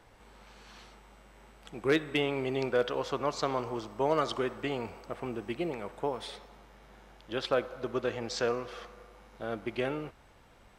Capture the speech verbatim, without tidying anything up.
Great being meaning that also not someone who's born as great being from the beginning, of course. Just like the Buddha himself uh, began